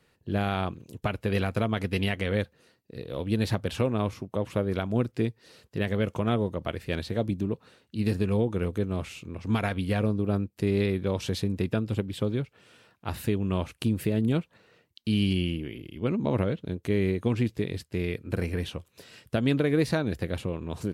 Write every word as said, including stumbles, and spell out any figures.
la parte de la trama que tenía que ver, eh, o bien esa persona o su causa de la muerte, tenía que ver con algo que aparecía en ese capítulo, y desde luego creo que nos, nos maravillaron durante los sesenta y tantos episodios hace unos quince años. Y, y bueno, vamos a ver en qué consiste este regreso. También regresa, en este caso no